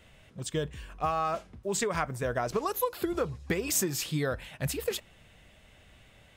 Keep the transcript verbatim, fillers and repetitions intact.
That's good. Uh, we'll see what happens there, guys. But let's look through the bases here and see if there's